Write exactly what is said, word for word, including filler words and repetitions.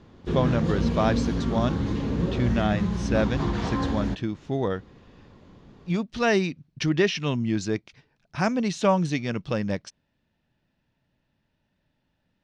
Phone number is five six one, two nine seven, six one two four. You play traditional music. How many songs are you going to play next?